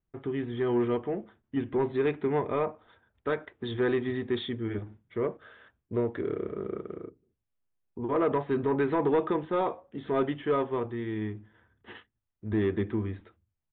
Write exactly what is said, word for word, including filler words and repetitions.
Un touriste vient au Japon, il pense directement à, tac, je vais aller visiter Shibuya, tu vois. Donc, euh, voilà, dans ces, dans des endroits comme ça, ils sont habitués à avoir des, des, des touristes.